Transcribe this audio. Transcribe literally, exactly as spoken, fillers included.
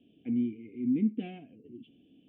يعني إن أنت